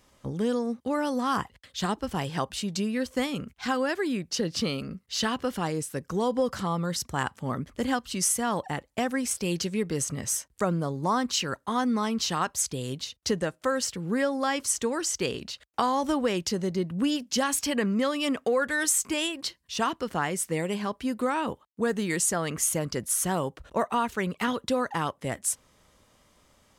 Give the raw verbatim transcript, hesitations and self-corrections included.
A little or a lot, Shopify helps you do your thing, however you cha-ching. Shopify is the global commerce platform that helps you sell at every stage of your business. From the launch your online shop stage to the first real-life store stage, all the way to the did we just hit a million orders stage. Shopify's there to help you grow. Whether you're selling scented soap or offering outdoor outfits,